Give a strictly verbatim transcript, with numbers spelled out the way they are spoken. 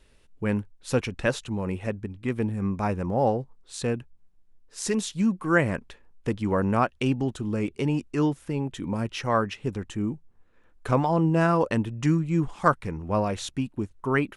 when such a testimony had been given him by them all, said, Since you grant that you are not able to lay any ill thing to my charge hitherto, come on now, and do you hearken while I speak with great